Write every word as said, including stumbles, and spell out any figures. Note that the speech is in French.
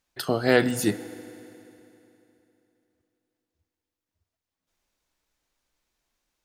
Être réalisé.